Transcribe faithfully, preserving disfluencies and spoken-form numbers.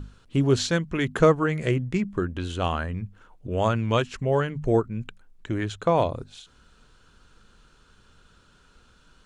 He was simply covering a deeper design, one much more important to his cause.